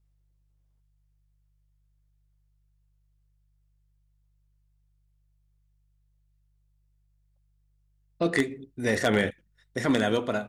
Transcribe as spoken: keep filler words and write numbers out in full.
Ok, déjame, déjame la veo para,